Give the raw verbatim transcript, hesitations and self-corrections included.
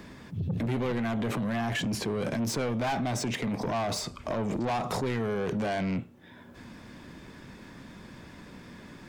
and people are going to have different reactions to it. And so that message came across a lot clearer than